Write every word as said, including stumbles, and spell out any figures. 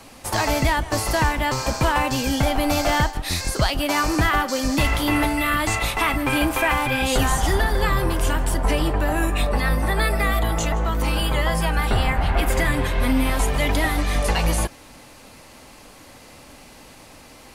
Started up, I start up the party, living it up. Swag it out my way, Nicki Minaj, having Pink Fridays. Still alive, makes lots of paper. Nah, nah, nah, nah, don't trip off haters. Yeah, my hair, it's done, my nails, they're done. Swag is so